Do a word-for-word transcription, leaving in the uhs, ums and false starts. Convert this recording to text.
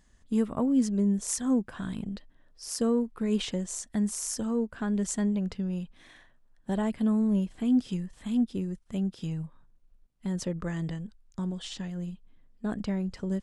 You have always been so kind, so gracious, and so condescending to me that I can only thank you, thank you, thank you, answered Brandon, almost shyly, not daring to lift